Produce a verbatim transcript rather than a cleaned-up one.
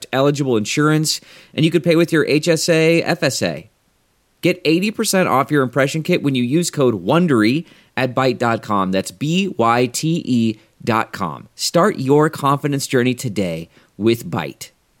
eligible insurance, and you could pay with your H S A, F S A. Get eighty percent off your impression kit when you use code WONDERY at Byte dot com. That's B Y T E dot com. Start your confidence journey today with Byte.